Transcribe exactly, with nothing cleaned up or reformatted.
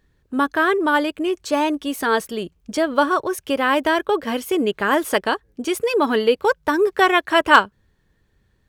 मकान मालिक ने चैन की सांस ली जब वह उस किरायेदार को घर से निकाल सका जिसने मोहल्ले को तंग कर रखा था।